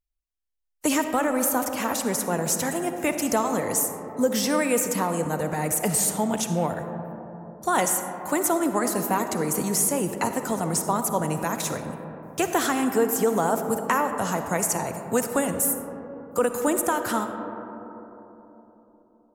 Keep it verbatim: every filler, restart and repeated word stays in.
They have buttery soft cashmere sweaters starting at fifty dollars, luxurious Italian leather bags, and so much more. Plus, Quince only works with factories that use safe, ethical, and responsible manufacturing. Get the high-end goods you'll love without the high price tag with Quince. Go to quince dot com.